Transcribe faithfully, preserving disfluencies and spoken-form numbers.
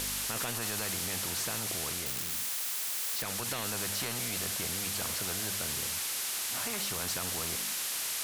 那干脆就在里面读《三国演义》。想不到那个监狱的典狱长是个日本人，他也喜欢《三国演义》。